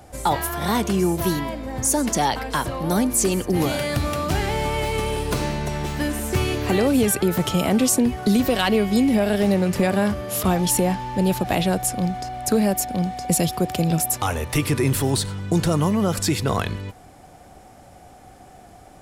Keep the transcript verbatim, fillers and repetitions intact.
Auf Radio Wien, Sonntag ab neunzehn Uhr. Hallo, hier ist Eva K. Anderson. Liebe Radio Wien-Hörerinnen und Hörer, freue mich sehr, wenn ihr vorbeischaut und zuhört und es euch gut gehen lasst. Alle Ticketinfos unter neunundachtzig neun.